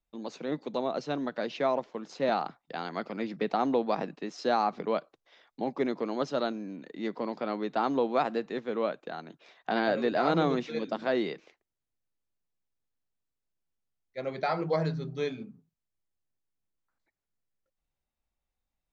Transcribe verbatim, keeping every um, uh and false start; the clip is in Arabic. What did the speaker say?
المصريين القدماء أساسا ما كانش يعرفوا الساعة، يعني ما كانوش بيتعاملوا بوحدة الساعة في الوقت. ممكن يكونوا مثلا يكونوا كانوا بيتعاملوا بوحدة ايه في الوقت يعني. أنا كانوا بيتعاملوا للأمانة مش بالظل. متخيل. كانوا بيتعاملوا بوحدة الظل.